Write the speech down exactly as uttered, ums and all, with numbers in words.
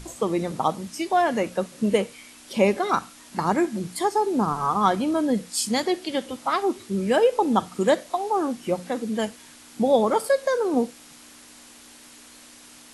왜냐면 나도 찍어야 되니까. 근데 걔가 나를 못 찾았나 아니면은 지네들끼리 또 따로 돌려 입었나 그랬던 걸로 기억해. 근데 뭐 어렸을 때는 뭐